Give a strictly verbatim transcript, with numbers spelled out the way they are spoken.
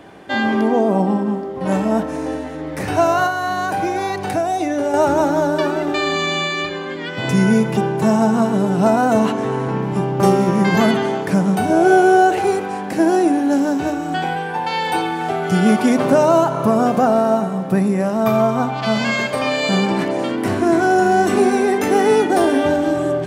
mo na kahit kailan di kita iiwan, kahit kailan di kita pababayaan.